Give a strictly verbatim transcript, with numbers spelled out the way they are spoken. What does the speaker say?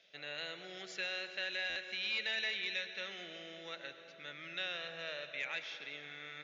وَأَتْمَمْنَا مُوسَى ثَلَاثِينَ لَيْلَةً وَأَتْمَمْنَاهَا بِعَشْرٍ